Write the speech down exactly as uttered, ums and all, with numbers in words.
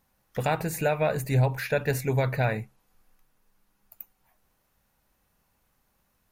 Bratislava ist die Hauptstadt der Slowakei.